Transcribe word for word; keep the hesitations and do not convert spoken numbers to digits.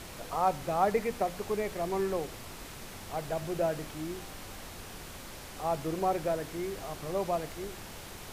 ఆ దాడికి తట్టుకునే క్రమంలో ఆ డబ్బు దాడికి, ఆ దుర్మార్గాలకి, ఆ ప్రలోభాలకి